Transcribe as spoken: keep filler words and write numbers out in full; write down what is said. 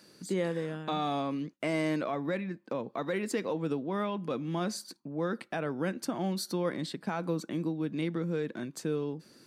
Yeah, they are. Um, and are ready to oh are ready to take over the world, but must work at a rent-to-own store in Chicago's Englewood neighborhood until